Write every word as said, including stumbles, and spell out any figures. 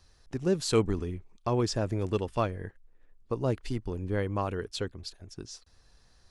They lived soberly, always having a little fire, but like people in very moderate circumstances.